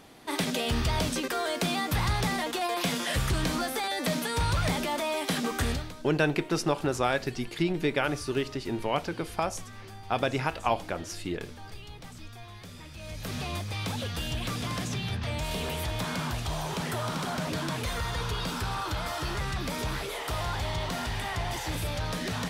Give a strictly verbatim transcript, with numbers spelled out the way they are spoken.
限界値超えてあざだらけ狂わせる雑音中で僕の。Und dann gibt es noch eine Seite, die kriegen wir gar nicht so richtig in Worte gefasst, aber die hat auch ganz viel.